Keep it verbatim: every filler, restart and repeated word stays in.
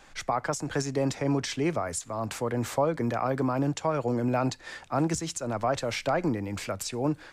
Sparkassenpräsident Helmut Schleweis warnt vor den Folgen der allgemeinen Teuerung im Land. Angesichts einer weiter steigenden Inflation